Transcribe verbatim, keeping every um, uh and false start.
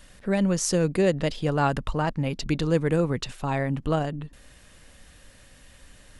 Heren was so good that he allowed the Palatinate to be delivered over to fire and blood.